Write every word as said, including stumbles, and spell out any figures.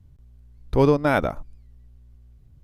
Todo nada.